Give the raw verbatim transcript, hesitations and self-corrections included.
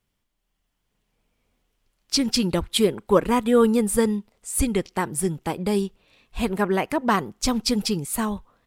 Chương trình đọc truyện của Radio Nhân dân xin được tạm dừng tại đây. Hẹn gặp lại các bạn trong chương trình sau.